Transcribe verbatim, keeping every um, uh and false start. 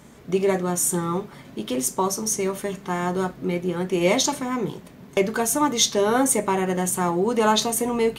de graduação e que eles possam ser ofertados mediante esta ferramenta. A educação à distância para a área da saúde, ela está sendo meio